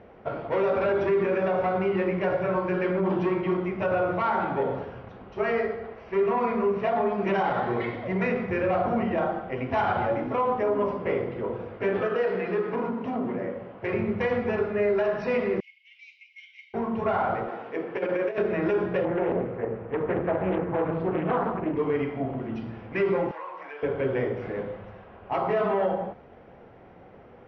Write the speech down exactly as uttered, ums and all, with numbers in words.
O la tragedia della famiglia di Castello delle Murge inghiottita dal fango. Cioè, se noi non siamo in grado di mettere la Puglia e l'Italia di fronte a uno specchio per vederne le brutture, per intenderne la genesi culturale e per vederne le bellezze e per capire quali sono i nostri doveri pubblici nei confronti delle bellezze, abbiamo